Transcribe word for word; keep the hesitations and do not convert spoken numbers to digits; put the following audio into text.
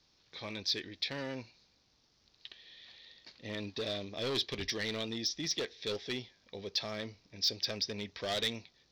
condensate return. And um, I always put a drain on these. These get filthy over time, and sometimes they need prodding